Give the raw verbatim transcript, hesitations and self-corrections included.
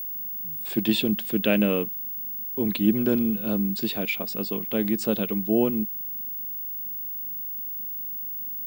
für dich und für deine Umgebenden ähm, Sicherheit schaffst. Also da geht es halt halt um Wohnen,